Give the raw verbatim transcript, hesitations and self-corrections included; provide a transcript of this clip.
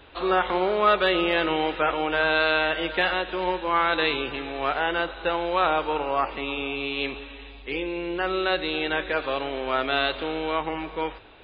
أصلحوا وبينوا فأولئك أتوب عليهم وأنا التواب الرحيم. إن الذين كفروا وماتوا وهم كفار